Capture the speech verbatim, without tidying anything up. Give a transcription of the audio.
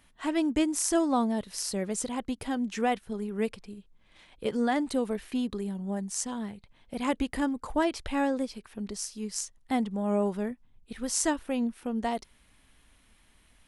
Having been so long out of service, it had become dreadfully rickety. It leant over feebly on one side. It had become quite paralytic from disuse, and moreover, it was suffering from that